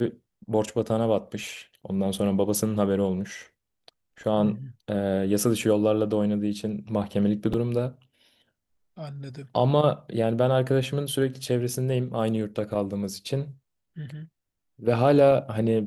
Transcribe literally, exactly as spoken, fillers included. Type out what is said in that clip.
borç batağına batmış. Ondan sonra babasının haberi olmuş. Şu Hı an hı. e, yasa dışı yollarla da oynadığı için mahkemelik bir durumda. Anladım. Ama yani ben arkadaşımın sürekli çevresindeyim aynı yurtta kaldığımız için. Hı hı. Ve hala hani